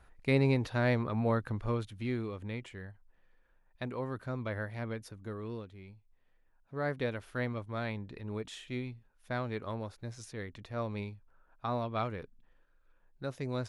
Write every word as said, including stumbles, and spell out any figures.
gaining in time a more composed view of nature, and overcome by her habits of garrulity, arrived at a frame of mind in which she found it almost necessary to tell me all about it, nothing less